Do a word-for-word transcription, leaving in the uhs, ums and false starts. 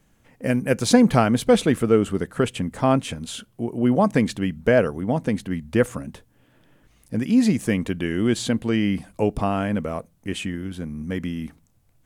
And at the same time, especially for those with a Christian conscience, we want things to be better. We want things to be different. And the easy thing to do is simply opine about issues and maybe